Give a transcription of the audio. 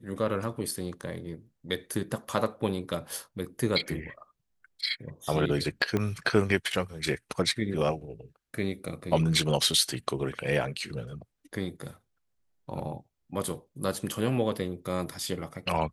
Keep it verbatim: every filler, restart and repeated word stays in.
육아를 하고 있으니까 이게 매트 딱 바닥 보니까 매트 같은 거야. 아무래도 역시 이제 큰, 큰 게 필요하면 이제 커지기도 그니까 하고, 그니까 없는 그니까 집은 없을 수도 있고, 그러니까 애 안 키우면은. 그니까 어 맞아. 나 지금 저녁 먹어야 되니까 다시 연락할게. 어,